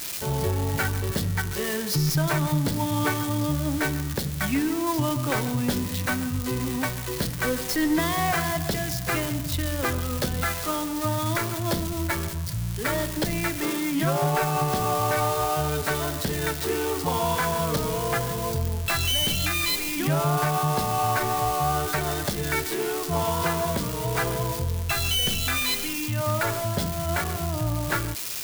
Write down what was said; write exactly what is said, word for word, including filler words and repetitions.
There's someone you are going to, but tonight I just can't tell right from wrong. Let me be yours until tomorrow. Let me be yours until tomorrow.